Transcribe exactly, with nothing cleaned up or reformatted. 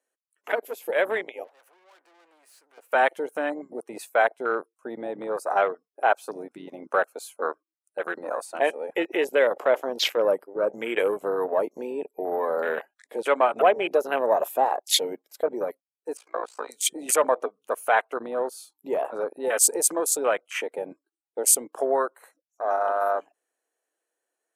Breakfast for every meal. If we weren't doing these, the Factor thing with these Factor pre-made meals, I would absolutely be eating breakfast for every meal, essentially. And is there a preference for, like, red meat over white meat? Or because white meat doesn't have a lot of fat, so it's got to be, like... It's mostly... You're talking about the, the Factor meals? Yeah. Yeah, it's, it's mostly, like, chicken. There's some pork. Uh,